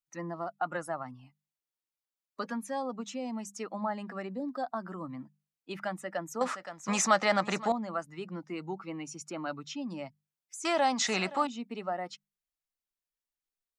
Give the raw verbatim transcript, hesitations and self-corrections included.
качественного образования. Потенциал обучаемости у маленького ребенка огромен, и в конце концов, в конце концов несмотря на препоны, воздвигнутые буквенной системой обучения, все раньше или позже переворачивают.